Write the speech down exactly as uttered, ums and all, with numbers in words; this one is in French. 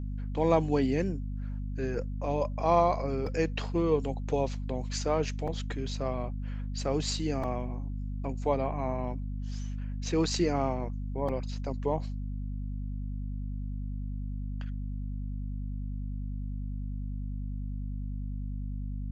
dans la moyenne euh, à, à, euh, être euh, donc pauvre. Donc ça, je pense que ça, ça a aussi un, donc voilà, un- c'est aussi un, voilà, c'est un point.